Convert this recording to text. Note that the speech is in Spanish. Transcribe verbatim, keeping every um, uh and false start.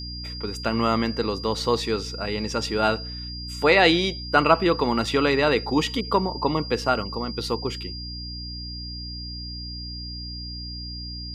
pues están nuevamente los dos socios ahí en esa ciudad. ¿Fue ahí tan rápido como nació la idea de Kushki? ¿Cómo, cómo empezaron? ¿Cómo empezó Kushki?